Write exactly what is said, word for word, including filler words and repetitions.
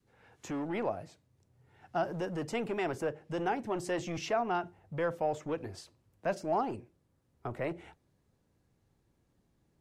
to realize. Uh, the, the Ten Commandments, the, the ninth one says, you shall not bear false witness. That's lying, okay?